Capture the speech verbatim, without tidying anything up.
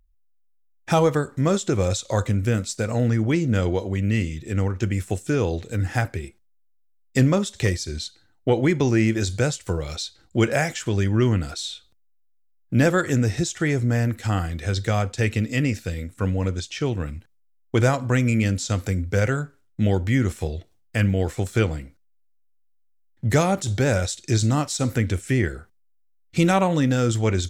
However, most of us are convinced that only we know what we need in order to be fulfilled and happy. In most cases, what we believe is best for us would actually ruin us. Never in the history of mankind has God taken anything from one of His children without bringing in something better, more beautiful, and more fulfilling. God's best is not something to fear. He not only knows what is